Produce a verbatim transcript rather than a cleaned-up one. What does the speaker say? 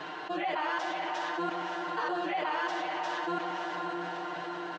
Put it out, put it out.